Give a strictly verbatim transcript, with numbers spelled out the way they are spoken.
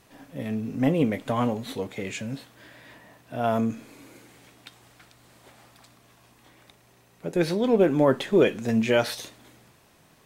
in many McDonald's locations. Um, but there's a little bit more to it than just